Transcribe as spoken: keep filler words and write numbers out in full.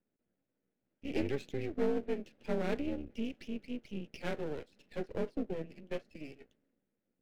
The industry-relevant palladium D P P P catalyst has also been investigated.